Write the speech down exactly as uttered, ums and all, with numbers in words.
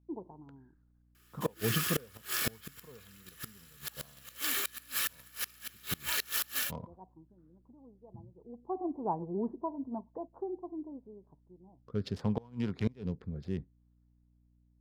거잖아. 그거 오십 퍼센트의 오십 퍼센트의 확률로 생기는 거니까. 어, 어. 내가 당첨이면 그리고 이게 만약에 오 퍼센트가 아니고 오십 퍼센트면 꽤 큰 퍼센테이지 같긴 해. 그렇지. 성공 확률이 굉장히 높은 거지.